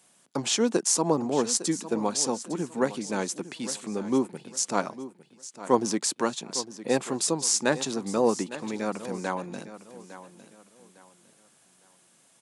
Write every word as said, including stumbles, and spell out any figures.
I'm sure that someone more astute than myself would have recognized the piece from the movement and style, from his expressions, and from some snatches of melody coming out of him now and then.